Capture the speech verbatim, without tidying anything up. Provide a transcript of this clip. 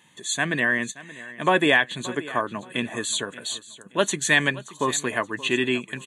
to seminarians and by the actions of the cardinal in his service. Let's examine closely how rigidity and